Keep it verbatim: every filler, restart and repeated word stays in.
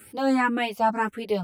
नै आमाइ जाब्रा फैदों।